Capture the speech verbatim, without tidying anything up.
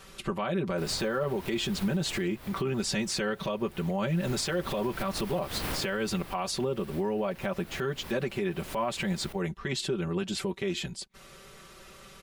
It's provided by the Serra Vocations Ministry, including the Saint Sarah Club of Des Moines and the Serra Club of Council Bluffs. Serra is an apostolate of the Worldwide Catholic Church dedicated to fostering and supporting priesthood and religious vocations.